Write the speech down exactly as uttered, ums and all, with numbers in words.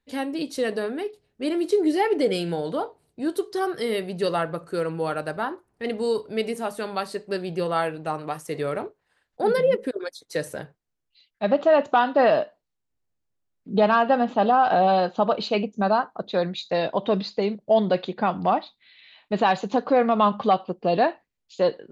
kendi içine dönmek benim için güzel bir deneyim oldu. YouTube'dan e, videolar bakıyorum bu arada ben. Hani bu meditasyon başlıklı videolardan bahsediyorum. Hı Onları hı. yapıyorum açıkçası. Evet, evet, ben de genelde mesela e, sabah işe gitmeden atıyorum, işte otobüsteyim, on dakikam var. Mesela işte takıyorum hemen kulaklıkları. İşte